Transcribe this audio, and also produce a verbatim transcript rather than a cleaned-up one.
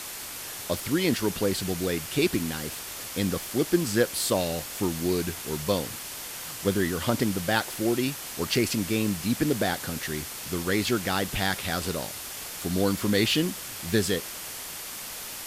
a three inch replaceable blade caping knife, and the Flip and Zip saw for wood or bone. Whether you're hunting the back forty or chasing game deep in the backcountry, the Razor Guide Pack has it all. For more information, visit